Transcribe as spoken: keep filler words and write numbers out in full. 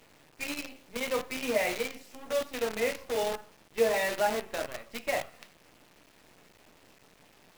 P, ये जो P है ये सूडोसिलोमेट को जो है जाहिर कर रहा है, ठीक है।